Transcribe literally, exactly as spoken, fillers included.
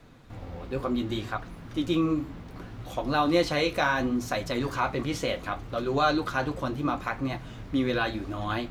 ด้วยความยินดีครับจริงๆของเราเนี่ยใช้การใส่ใจลูกค้าเป็นพิเศษครับเรารู้ว่าลูกค้าทุกคนที่มาพักเนี่ยมีเวลาอยู่น้อย